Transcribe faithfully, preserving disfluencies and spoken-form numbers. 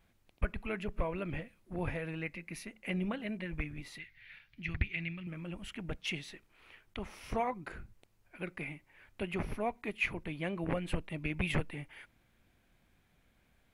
Particular जो problem है वो है रिलेटेड किससे, एनिमल एंड देयर बेबी से, जो भी एनिमल मैमल है उसके बच्चे से। तो फ्रॉग अगर कहें तो जो फ्रॉग के छोटे यंग वंस होते हैं, बेबीज होते हैं,